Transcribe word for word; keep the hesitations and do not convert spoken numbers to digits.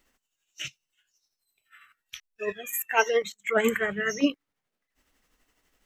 तो बस काव्यांश ड्राइंग कर रहा है अभी।